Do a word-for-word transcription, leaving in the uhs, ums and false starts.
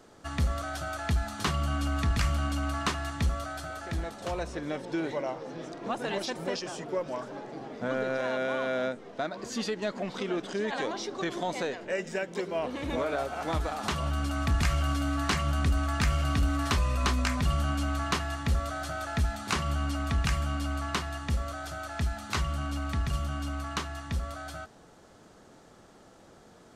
C'est le neuf trois, là c'est le neuf deux. Voilà. Moi, c'est le sept sept. Moi, je suis quoi, moi? Euh, bah, si j'ai bien compris le truc, t'es français. Exactement. Voilà, point barre.